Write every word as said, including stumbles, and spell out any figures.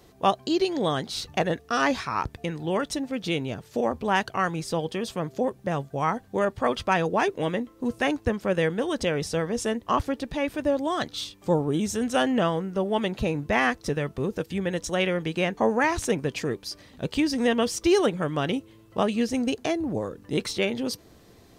While eating lunch at an I hop in Lorton, Virginia, four black Army soldiers from Fort Belvoir were approached by a white woman who thanked them for their military service and offered to pay for their lunch. For reasons unknown, the woman came back to their booth a few minutes later and began harassing the troops, accusing them of stealing her money while using the N-word. The exchange was